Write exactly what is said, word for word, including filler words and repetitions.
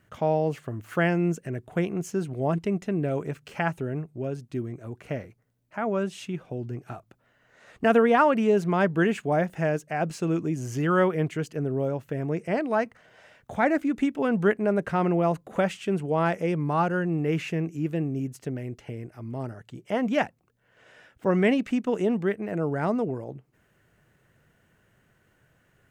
calls from friends and acquaintances wanting to know if Catherine was doing okay. How was she holding up? Now, the reality is my British wife has absolutely zero interest in the royal family, and like quite a few people in Britain and the Commonwealth, questions why a modern nation even needs to maintain a monarchy. And yet, for many people in Britain and around the world,